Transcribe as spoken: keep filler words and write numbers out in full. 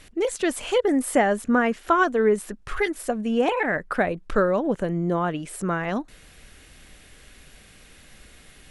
"Mistress Hibbins says my father is the Prince of the Air," cried Pearl with a naughty smile.